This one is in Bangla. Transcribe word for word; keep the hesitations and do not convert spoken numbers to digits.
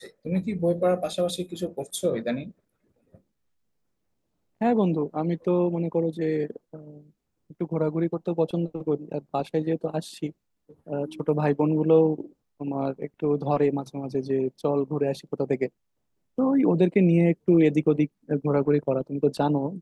তুমি কি বই পড়ার পাশাপাশি কিছু করছো ইদানিং? হ্যাঁ বন্ধু, আমি তো মনে করো যে আহ, একটু ঘোরাঘুরি করতে পছন্দ করি। আর বাসায় যেহেতু আসছি, আহ, ছোট ভাই বোন গুলো আমার একটু ধরে মাঝে মাঝে যে চল ঘুরে আসি কোথা থেকে। তো ওই ওদেরকে নিয়ে একটু এদিক ওদিক ঘোরাঘুরি করা। তুমি তো জানো